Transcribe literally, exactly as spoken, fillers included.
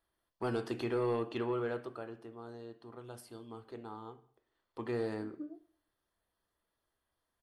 Bueno, te quiero, quiero volver a tocar el tema de tu relación más que nada, porque Ujú.